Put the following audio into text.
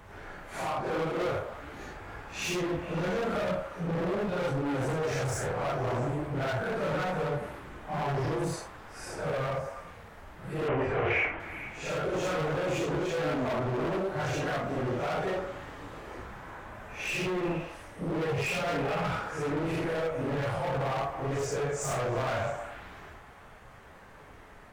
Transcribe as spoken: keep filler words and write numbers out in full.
și vedem că cuvântul de Dumnezeu și-a scăpat la zi, dar câteodată au ajuns să fie ușoși. Și atunci vedem și ducerea în Babilon ca și captivitate și Ieșaia semnifică Jehova este salvarea.